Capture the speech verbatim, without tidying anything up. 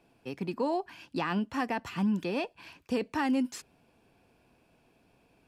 그리고 양파가 반 개, 대파는 두